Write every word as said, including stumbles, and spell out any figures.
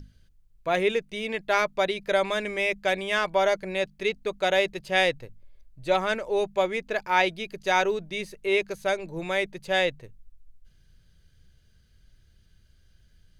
पहिल तीनटा परिक्रमणमे कनिआँ बरक नेतृत्व करैत छथि, जहन ओ पवित्र आगिक चारू दिस एक सङ्ग घुमैत छथि।